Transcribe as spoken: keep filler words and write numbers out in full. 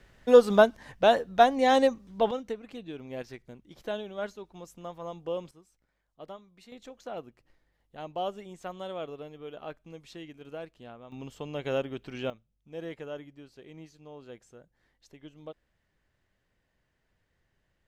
olsun ben ben ben yani babanı tebrik ediyorum gerçekten. İki tane üniversite okumasından falan bağımsız. Adam bir şeye çok sadık. Yani bazı insanlar vardır hani böyle aklına bir şey gelir der ki ya ben bunu sonuna kadar götüreceğim. Nereye kadar gidiyorsa en iyisi ne olacaksa. İşte gözüm